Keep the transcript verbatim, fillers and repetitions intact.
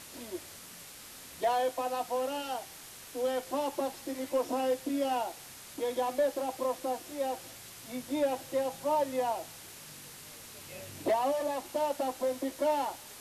για επαναφορά του εφάπαξ την εικοσαετία και για μέτρα προστασίας, υγείας και ασφάλειας. Για όλα αυτά τα αφεντικά